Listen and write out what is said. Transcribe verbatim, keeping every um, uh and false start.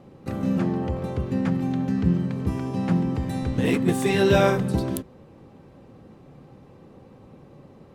Make me feel loved.